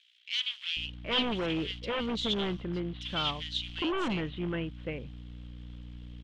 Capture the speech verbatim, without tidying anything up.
Anyway, everything went to Min's child. Commanders, you might say.